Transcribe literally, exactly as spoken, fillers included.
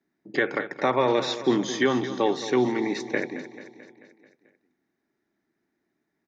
que tractava les funcions del seu ministeri.